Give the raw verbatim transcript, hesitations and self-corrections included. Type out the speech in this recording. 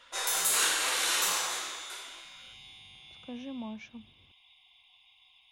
скажи маша